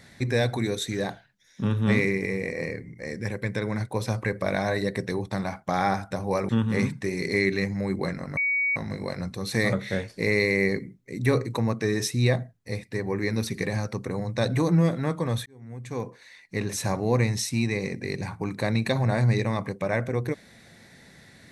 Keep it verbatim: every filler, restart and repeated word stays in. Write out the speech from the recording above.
y te da curiosidad. Ujú, Eh, eh, de repente algunas cosas preparar, ya que te gustan las pastas o algo, ujú. este, él es muy bueno, ¿no? No, muy bueno. Entonces, Ok. eh, yo, como te decía, este, volviendo si querés a tu pregunta, yo no, no he conocido mucho el sabor en sí de, de las volcánicas, una vez me dieron a preparar, pero creo